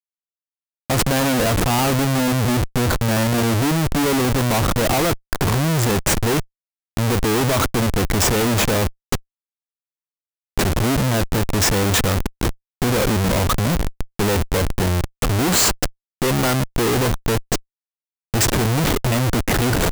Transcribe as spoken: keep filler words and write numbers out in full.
aus meinen Erfahrungen, die ich durch meine Jugenddialoge mache, aller grundsätzlich in der Beobachtung der Gesellschaft, Zufriedenheit der Gesellschaft oder eben auch nicht, vielleicht auch den Frust, den man beobachtet, ist für mich ein Begriff